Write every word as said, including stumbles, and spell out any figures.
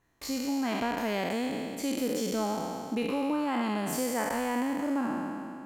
थि बुंनाय बाथ्रायादि सैथोथि दं, बेखौ मैयानि मोनसे जाथायानो फोरमान